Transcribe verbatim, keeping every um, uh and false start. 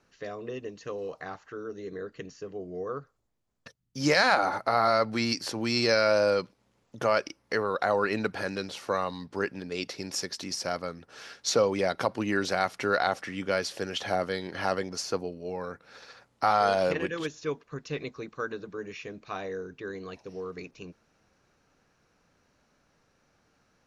founded until after the American Civil War? Yeah, uh, we so we uh, got our, our independence from Britain in eighteen sixty-seven. So yeah, a couple years after after you guys finished having having the Civil War. Well, Uh, Canada which was still per technically part of the British Empire during like the War of eighteen.